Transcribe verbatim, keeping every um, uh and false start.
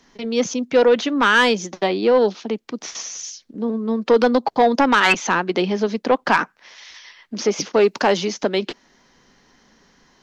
pandemia, assim, piorou demais. Daí eu falei, putz, não, não tô dando conta mais, sabe? Daí resolvi trocar. Não sei se foi por causa disso também que